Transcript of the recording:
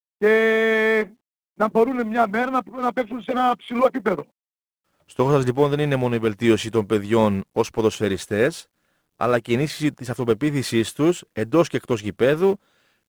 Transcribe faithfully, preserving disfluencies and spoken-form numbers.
και να μπορούν μια μέρα να, να παίξουν σε ένα ψηλό επίπεδο. Στόχος σας λοιπόν δεν είναι μόνο η βελτίωση των παιδιών ως ποδοσφαιριστές, αλλά και η ενίσχυση της αυτοπεποίθησής τους εντός και εκτός γηπέδου